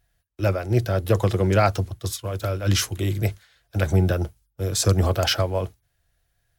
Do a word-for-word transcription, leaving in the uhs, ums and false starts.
levenni, tehát gyakorlatilag ami rátapott, az rajta el, el is fog égni ennek minden szörnyű hatásával.